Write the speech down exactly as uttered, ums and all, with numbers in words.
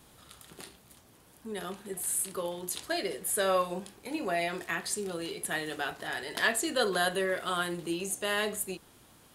you know, it's gold plated. So anyway, I'm actually really excited about that. And actually the leather on these bags, the